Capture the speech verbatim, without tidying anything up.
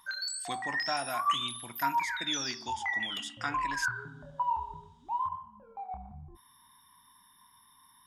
Fue portada en importantes periódicos como Los Ángeles